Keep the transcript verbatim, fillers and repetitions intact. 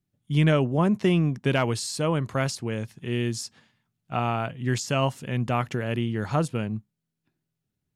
you know, one thing that I was so impressed with is uh, yourself and Doctor Eddie, your husband,